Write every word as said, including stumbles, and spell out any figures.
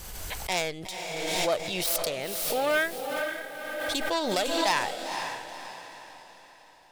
and what you stand for, people like that.